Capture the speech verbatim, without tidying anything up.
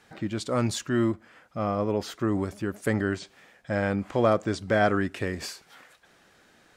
You just unscrew a little screw with your fingers and pull out this battery case.